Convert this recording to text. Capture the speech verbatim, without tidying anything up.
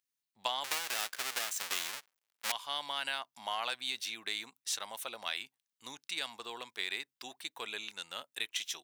ബാബ രാഘവദാസിന്റെയും മഹാമാന മാളവീയജിയുടെയും ശ്രമഫലമായി നൂറ്റി അമ്പതോളം പേരെ തൂക്കിക്കൊല്ലലിൽ നിന്ന് രക്ഷിച്ചു.